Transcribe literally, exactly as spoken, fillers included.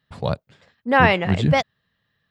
What? No, would, no, would but